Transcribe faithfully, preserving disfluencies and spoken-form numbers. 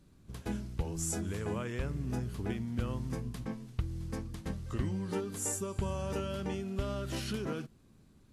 После военных времен кружатся парами наши родители.